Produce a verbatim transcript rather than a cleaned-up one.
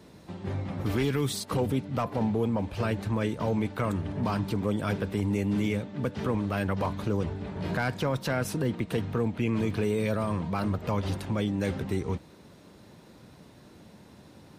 Virus COVID ដប់៩ បំផ្លែងថ្មី Omicron បានជំរុញឲ្យប្រទេសនានាបិទព្រំដែនរបស់ខ្លួនការចរចាស្ដីពីកិច្ចព្រមព្រៀងនុយក្លេអ៊ែរអ៊ីរ៉ង់បានបន្តជាថ្មីនៅប្រទេសអ៊ុត